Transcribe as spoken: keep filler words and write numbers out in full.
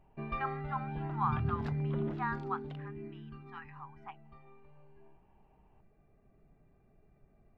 金鐘軒華道邊間雲吞麵最好食？